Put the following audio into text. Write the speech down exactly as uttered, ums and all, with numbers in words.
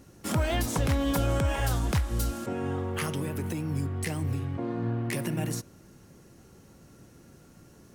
prancing around. I'll do everything you tell me. Got the medicine.